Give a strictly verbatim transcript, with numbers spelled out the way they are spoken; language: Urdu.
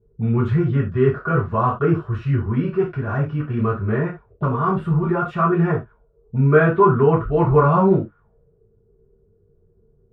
مجھے یہ دیکھ کر واقعی خوشی ہوئی کہ کرائے کی قیمت میں تمام سہولیات شامل ہیں۔ میں تو لوٹ پوٹ ہو رہا ہوں۔